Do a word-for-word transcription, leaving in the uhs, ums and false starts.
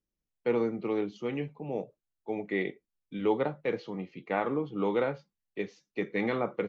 pero dentro del sueño es como, como que logras personificarlos, logras es, que tengan la